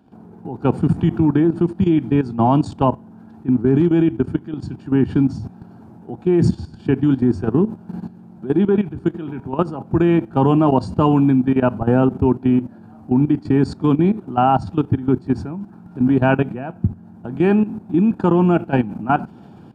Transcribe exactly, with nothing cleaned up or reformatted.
ఒక fifty two days fifty eight days non stop in very very difficult situations okay schedule చేశారు. Very very difficult it was. అప్పుడే corona వస్తూ ఉండింది, ఆ భయాలతోటి ఉండి చేసుకొని లాస్ట్లో తిరిగి వచ్చేసాం. And we had a gap again in corona time. నాకు